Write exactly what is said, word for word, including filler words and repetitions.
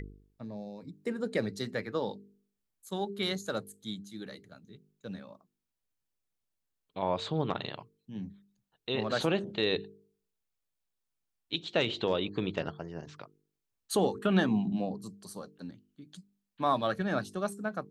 あの、行ってる時はめっちゃ行ったけど、総計したら月いちぐらいって感じ去年は。ああ、そうなんや。うん。え、それって、行きたい人は行くみたいな感じなんですか？そう、去年もずっとそうやったね。まあまだ去年は人が少なかった。